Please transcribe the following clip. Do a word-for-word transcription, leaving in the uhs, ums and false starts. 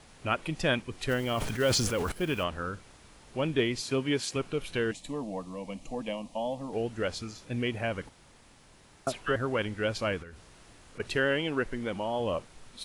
Not content with tearing off the dresses that were fitted on her, one day Sylvia slipped upstairs to her wardrobe and tore down all her old dresses and made havoc. Not her wedding dress either, but tearing and ripping them all up.